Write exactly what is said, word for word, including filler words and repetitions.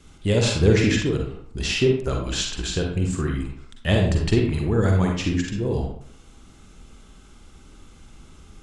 Yes, there she stood, the ship that was to set me free, and to take me where I might choose to go.